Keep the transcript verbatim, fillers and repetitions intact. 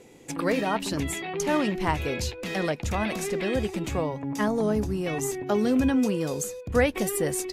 Great options: towing package, electronic stability control, alloy wheels, aluminum wheels, brake assist,